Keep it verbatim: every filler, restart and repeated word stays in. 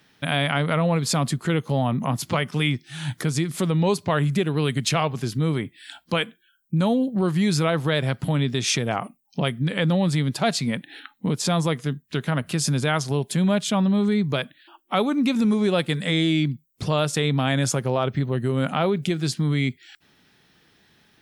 I, I don't want to sound too critical on, on Spike Lee because for the most part, he did a really good job with this movie. But no reviews that I've read have pointed this shit out. Like, and no one's even touching it. Well, it sounds like they're, they're kind of kissing his ass a little too much on the movie, but I wouldn't give the movie like an A plus, A minus, like a lot of people are going. I would give this movie